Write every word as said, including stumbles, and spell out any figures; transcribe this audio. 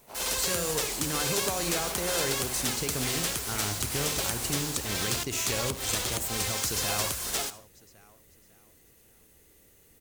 So, you know, I hope all you out there are able to take a minute uh, to go to iTunes and rate this show, because that definitely helps us out.